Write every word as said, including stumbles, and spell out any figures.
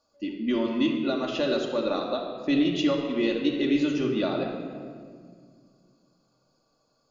Biondi, la mascella squadrata, felici occhi verdi e viso gioviale.